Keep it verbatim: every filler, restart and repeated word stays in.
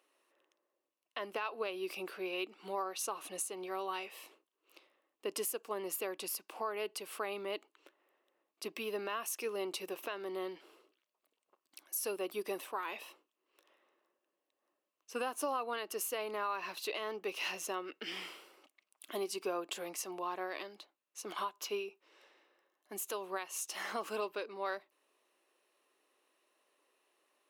And that way you can create more softness in your life. The discipline is there to support it, to frame it, to be the masculine to the feminine, so that you can thrive. So that's all I wanted to say. Now I have to end because um, I need to go drink some water and some hot tea and still rest a little bit more.